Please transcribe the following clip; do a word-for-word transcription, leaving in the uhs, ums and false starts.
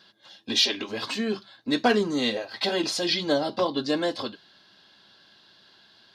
L'échelle d'ouverture n'est pas linéaire car il s'agit d'un rapport de diamètre de